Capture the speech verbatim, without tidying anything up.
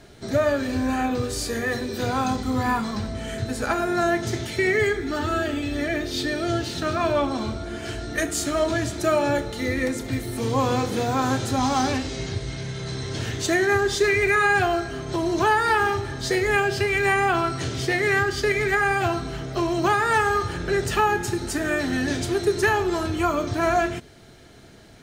Very lows in the ground, as I like to keep my issues short. It's always darkest before the dawn. Shake it out, shake it out, oh wow. Shake it out, shake it out, shake it out, shake it out, oh wow. But it's hard to dance with the devil on your back.